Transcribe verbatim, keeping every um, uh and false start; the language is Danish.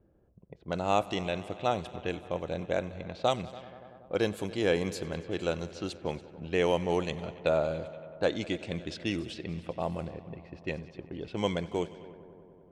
Man har haft en eller anden forklaringsmodel for, hvordan verden hænger sammen, og den fungerer indtil man på et eller andet tidspunkt laver målinger, der, der ikke kan beskrives inden for rammerne af den eksisterende teori. Og så må man gå